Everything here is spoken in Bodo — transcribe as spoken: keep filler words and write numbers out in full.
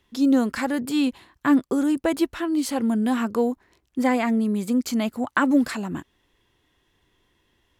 गिनो ओंखारो दि आं ओरैबायदि फार्निचार मोननो हागौ जाय आंनि मिजिं थिनायखौ आबुं खालामा।